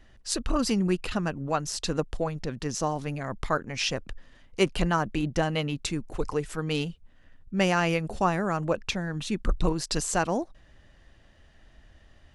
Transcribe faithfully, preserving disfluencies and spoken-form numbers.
Supposing we come at once to the point of dissolving our partnership, it cannot be done any too quickly for me. May I inquire on what terms you propose to settle?"